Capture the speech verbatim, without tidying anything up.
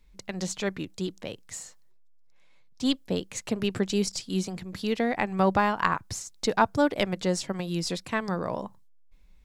and distribute deepfakes. Deepfakes can be produced using computer and mobile apps to upload images from a user's camera roll.